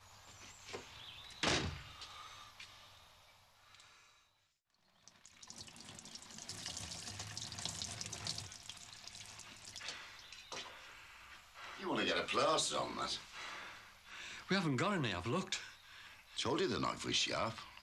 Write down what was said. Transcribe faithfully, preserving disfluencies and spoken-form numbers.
You want to get a plaster on that? We haven't got any, I've looked. Told you the knife was sharp.